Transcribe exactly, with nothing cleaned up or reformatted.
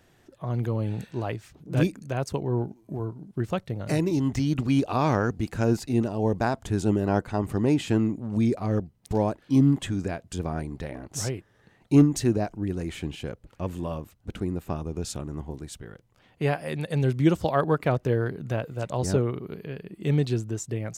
ongoing life. That, we, that's what we're we're reflecting on. And indeed we are, because in our baptism and our confirmation, we are brought into that divine dance. Right. Into that relationship of love between the Father, the Son, and the Holy Spirit. Yeah, and, and there's beautiful artwork out there that, that also yep. uh, images this dance.